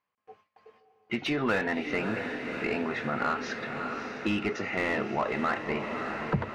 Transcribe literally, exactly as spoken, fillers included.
Did you learn anything? The Englishman asked, eager to hear what it might be.